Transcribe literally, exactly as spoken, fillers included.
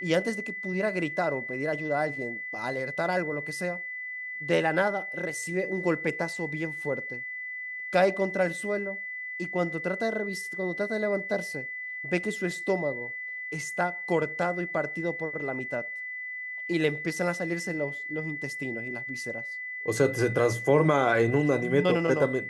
Y antes de que pudiera gritar o pedir ayuda a alguien, alertar algo, lo que sea, de la nada recibe un golpetazo bien fuerte. Cae contra el suelo y cuando trata de revis- cuando trata de levantarse, ve que su estómago está cortado y partido por la mitad. Y le empiezan a salirse los, los intestinos y las vísceras. O sea, se transforma en un anime No, no, no, no. completamente.